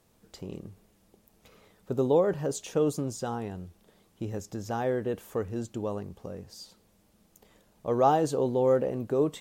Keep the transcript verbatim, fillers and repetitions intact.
For the Lord has chosen Zion, he has desired it for his dwelling place. Arise, O Lord, and go to